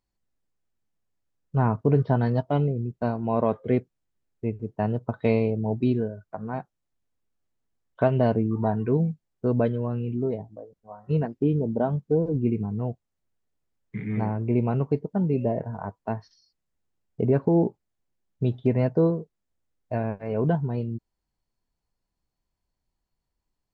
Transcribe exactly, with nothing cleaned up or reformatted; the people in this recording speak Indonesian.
Nah, aku rencananya kan ini Kak, mau road trip. Ceritanya pakai mobil. Karena kan dari Bandung ke Banyuwangi dulu ya. Banyuwangi nanti nyebrang ke Gilimanuk. Nah, Mm-mm. Gilimanuk itu kan di daerah atas. Jadi aku mikirnya tuh eh, ya udah main